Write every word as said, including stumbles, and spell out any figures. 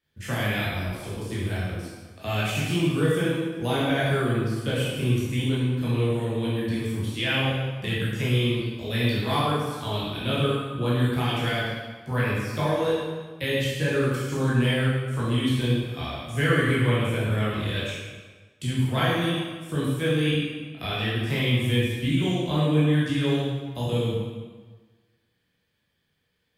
Try it out now, so we'll see what happens. Uh, Shaquem Griffin, linebacker and special teams demon, coming over on a one-year deal from Seattle. They've retained Landon Roberts on another one-year contract. Brennan Scarlett, edge setter extraordinaire from Houston. Uh, very good run defender out on the edge. Duke Riley from Philly. Uh, they retained Vince Beagle on a one-year deal, although